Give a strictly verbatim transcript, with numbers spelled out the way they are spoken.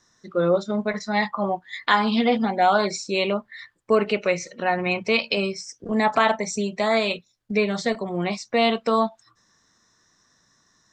psicólogos son personas como ángeles mandados del cielo, porque pues realmente es una partecita de, de no sé, como un experto